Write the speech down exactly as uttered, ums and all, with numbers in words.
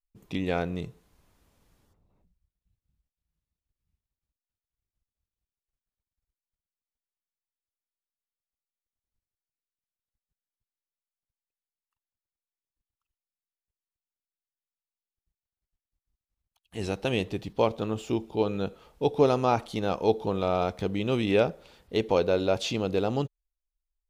tutti gli anni. Esattamente, ti portano su con o con la macchina o con la cabinovia e poi dalla cima della montagna